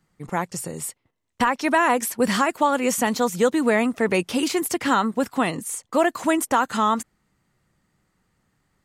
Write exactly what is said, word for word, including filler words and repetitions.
practices. Pack your bags with high-quality essentials you'll be wearing for vacations to come with Quince. Go to quince dot com.